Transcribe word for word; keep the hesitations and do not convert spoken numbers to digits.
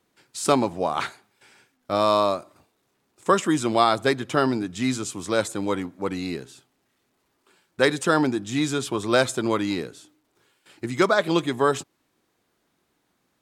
some of why. Uh, first reason why is they determined that Jesus was less than what he, what he is. They determined that Jesus was less than what he is. If you go back and look at verse